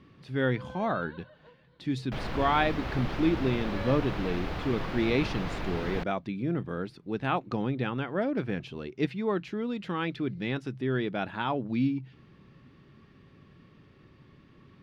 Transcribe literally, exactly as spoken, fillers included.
It's very hard to subscribe completely and devotedly to a creation story about the universe without going down that road eventually. If you are truly trying to advance a theory about how we